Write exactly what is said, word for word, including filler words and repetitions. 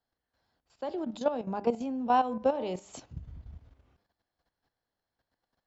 салют джой магазин вайлдберрис